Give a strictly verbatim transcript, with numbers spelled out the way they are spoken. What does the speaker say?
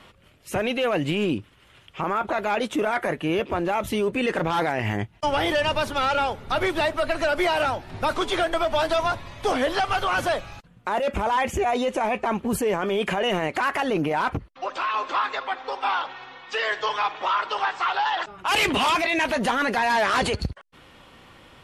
सनी देओल जी, हम आपका गाड़ी चुरा करके पंजाब से यूपी लेकर भाग आए हैं। तो वहीं रहना, बस मैं आ रहा हूँ, अभी फ्लाइट पकड़ कर अभी आ रहा हूँ, मैं कुछ ही घंटों में पहुँच जाऊंगा, तो हिलना मत वहाँ से। अरे फ्लाइट से आइए चाहे टेम्पू से, हम यही खड़े हैं, क्या कर लेंगे आप? उठा उठा के पट दूंगा, चीर दूंगा, फाड़ दूंगा साले। अरे भाग रहे ना तो जान गया आज।